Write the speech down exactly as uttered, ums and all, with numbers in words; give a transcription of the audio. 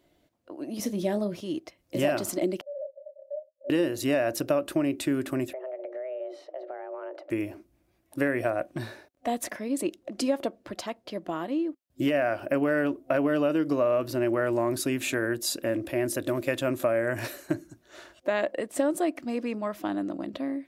You said the yellow heat. Is yeah. that just an indicator? It is, yeah. It's about twenty-two, twenty-three hundred degrees is where I want it to be. Very hot. That's crazy. Do you have to protect your body? Yeah, I wear I wear leather gloves and I wear long sleeve shirts and pants that don't catch on fire. That it sounds like maybe more fun in the winter.